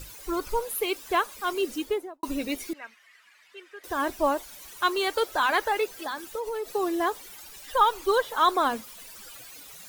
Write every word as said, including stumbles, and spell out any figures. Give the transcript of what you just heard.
প্রথম সেটটা আমি জিতে যাব ভেবেছিলাম, কিন্তু তারপর আমি এত তাড়াতাড়ি ক্লান্ত হয়ে পড়লাম। সব দোষ আমার।